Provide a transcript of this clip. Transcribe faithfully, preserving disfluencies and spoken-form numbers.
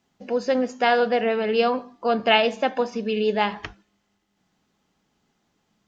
se puso en estado de rebelión contra esta posibilidad.